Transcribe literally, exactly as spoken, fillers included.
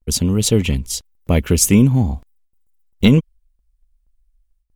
and Resurgence by Christine Hall. In